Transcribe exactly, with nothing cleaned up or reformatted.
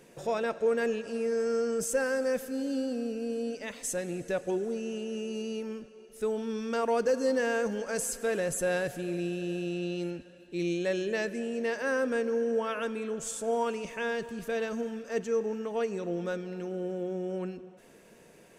خلقنا الإنسان في أحسن تقويم ثم رددناه أسفل سافلين إلا الذين آمنوا وعملوا الصالحات فلهم أجر غير ممنون